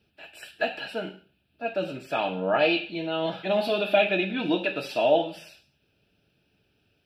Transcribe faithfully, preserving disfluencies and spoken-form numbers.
that's, that doesn't, that doesn't sound right, you know? And also the fact that if you look at the solves,